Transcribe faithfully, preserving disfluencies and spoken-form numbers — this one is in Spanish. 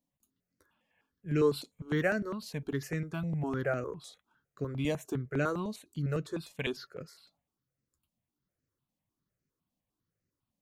Los veranos se presentan moderados, con días templados y noches frescas.